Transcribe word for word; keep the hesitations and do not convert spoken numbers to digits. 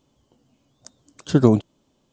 这种